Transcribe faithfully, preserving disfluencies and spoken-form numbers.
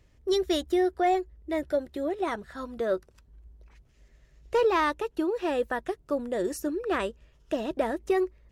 nhưng vì chưa quen nên công chúa làm không được. Thế là các chú hề và các cung nữ xúm lại, kẻ đỡ chân,